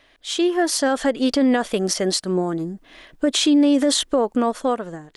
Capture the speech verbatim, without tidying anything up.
She herself had eaten nothing since the morning, but she neither spoke nor thought of that.